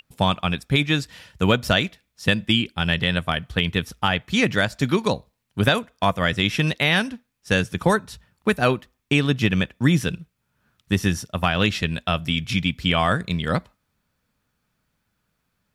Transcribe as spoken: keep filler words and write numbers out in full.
font on its pages, the website sent the unidentified plaintiff's I P address to Google without authorization and, says the court, without a legitimate reason. This is a violation of the G D P R in Europe.